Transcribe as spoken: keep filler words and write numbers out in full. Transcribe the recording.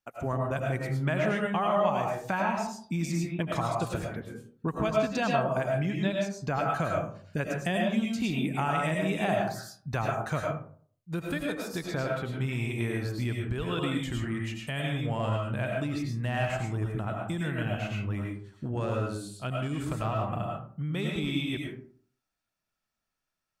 platform that makes measuring R O I fast, easy, and cost-effective. Request a demo at Mutinix dot co. That's M U T I N E X dot co. The thing that sticks out to me is the ability to reach anyone, at least nationally, if not internationally, was a new phenomenon. Maybe